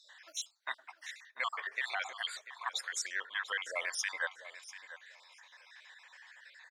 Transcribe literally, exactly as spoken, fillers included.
No, I think that's you're right in saying that.